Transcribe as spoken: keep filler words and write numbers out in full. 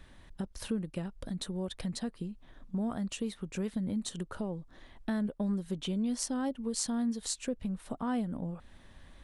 Up through the gap and toward Kentucky, more entries were driven into the coal, and on the Virginia side were signs of stripping for iron ore.